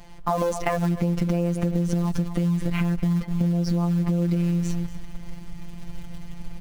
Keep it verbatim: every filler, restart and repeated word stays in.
Almost everything today is the result of things that happened in those long ago days.